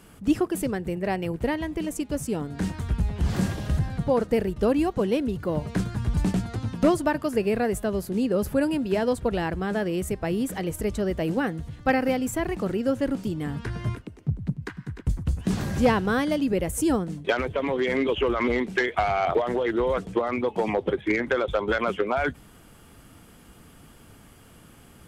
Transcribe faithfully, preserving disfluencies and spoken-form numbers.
dijo que se mantendrá neutral ante la situación. Por territorio polémico. Dos barcos de guerra de Estados Unidos fueron enviados por la Armada de ese país al estrecho de Taiwán para realizar recorridos de rutina. Llama a la liberación. Ya no estamos viendo solamente a Juan Guaidó actuando como presidente de la Asamblea Nacional.